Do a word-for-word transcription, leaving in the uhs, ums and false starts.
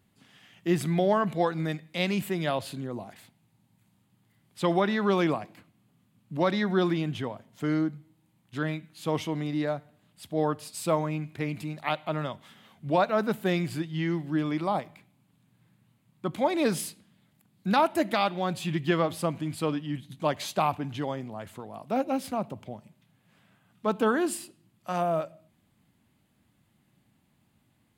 is more important than anything else in your life. So what do you really like? What do you really enjoy? Food, drink, social media, sports, sewing, painting? I, I don't know. What are the things that you really like? The point is not that God wants you to give up something so that you like stop enjoying life for a while. That, that's not the point. But there is uh,